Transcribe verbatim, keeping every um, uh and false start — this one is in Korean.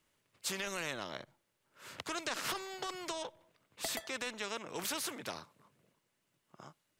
진행을 해나가요. 그런데 한 번도 쉽게 된 적은 없었습니다.